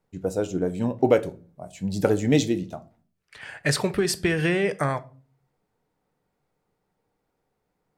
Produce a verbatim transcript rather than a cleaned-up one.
du passage de l'avion au bateau. Ouais, tu me dis de résumer, je vais vite. Hein. Est-ce qu'on peut espérer un